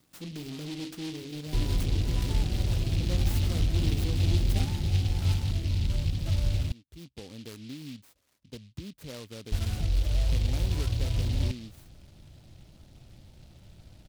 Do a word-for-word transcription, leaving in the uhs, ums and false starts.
Food in the two people and their needs, the details of their needs, the language that they use.